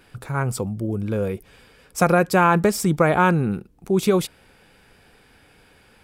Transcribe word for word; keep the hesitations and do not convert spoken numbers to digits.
ข้างสมบูรณ์เลยศาสตราจารย์เบสซีไบรอันผู้เชี่ยว